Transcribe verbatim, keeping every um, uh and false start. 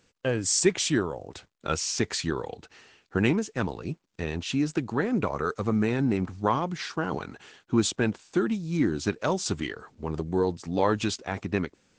A six-year-old. A six-year-old. Her name is Emily, and she is the granddaughter of a man named Rob Schrauen, who has spent thirty years at Elsevier, one of the world's largest academic